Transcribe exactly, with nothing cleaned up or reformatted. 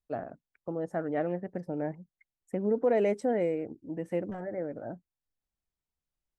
la, como desarrollaron ese personaje. Seguro por el hecho de, de ser madre, ¿verdad?